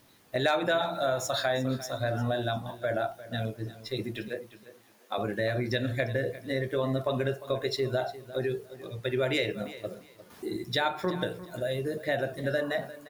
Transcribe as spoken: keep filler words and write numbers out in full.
എല്ലാവിധ സഹായങ്ങളും സഹകരണങ്ങളെല്ലാം അപ്പേട ഞങ്ങൾക്ക് ചെയ്തിട്ടുണ്ട്. അവരുടെ റീജിയണൽ ഹെഡ് നേരിട്ട് വന്ന് പങ്കെടുക്കുകയൊക്കെ ചെയ്ത ഒരു പരിപാടിയായിരുന്നു അത്. ജാക്ക് ഫ്രൂട്ട്, അതായത് കേരളത്തിന്റെ തന്നെ